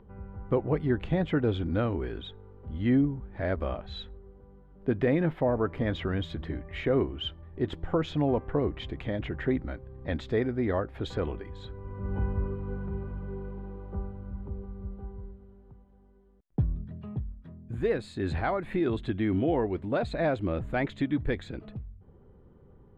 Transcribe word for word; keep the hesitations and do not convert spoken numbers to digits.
But what your cancer doesn't know is you have us. The Dana-Farber Cancer Institute shows its personal approach to cancer treatment and state-of-the-art facilities. This is how it feels to do more with less asthma thanks to Dupixent.